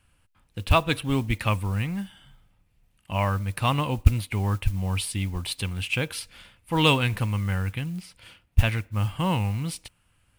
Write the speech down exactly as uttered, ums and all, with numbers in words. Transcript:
The topics we will be covering are Meccano opens door to more C-word stimulus checks for low-income Americans, Patrick Mahomes